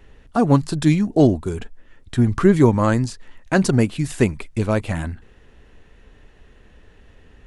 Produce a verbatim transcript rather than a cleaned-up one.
I want to do you all good, to improve your minds and to make you think if I can.